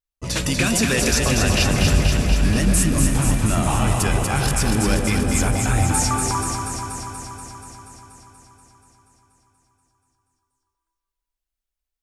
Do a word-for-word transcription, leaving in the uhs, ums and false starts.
Die ganze Welt ist online. Lenzen und Partner heute achtzehn Uhr in Sat eins.